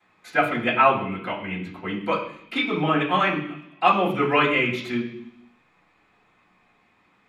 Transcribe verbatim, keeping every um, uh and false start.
It's definitely the album that got me into Queen, but keep in mind, I'm, I'm of the right age to